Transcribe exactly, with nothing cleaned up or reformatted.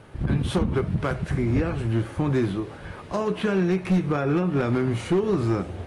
une sorte de patriarche du fond des eaux. Or, tu as l'équivalent de la même chose